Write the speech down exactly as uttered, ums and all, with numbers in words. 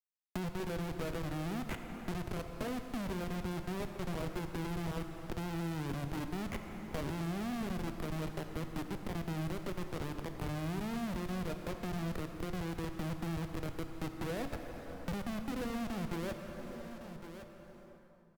Inti dari badan ini mencapai sembilan ribu sembilan puluh lima triliun rupiah. Hal ini memberikan dampak positif tentunya bagi perekonomian dan dapat meningkatkan daya saing masyarakat juga. Di sisi lain juga